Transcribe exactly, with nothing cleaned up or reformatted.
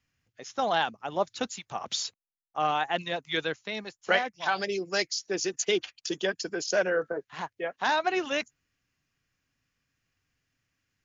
I still am. I love Tootsie Pops. Uh, and the, the, their famous tagline. Right. How many licks does it take to get to the center of it? Yeah. How many licks?